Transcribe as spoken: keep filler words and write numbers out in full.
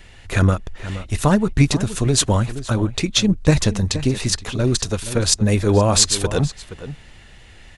Come up. If I were Peter the Fuller's wife, I would teach him better than to give his clothes to the first knave who asks for them.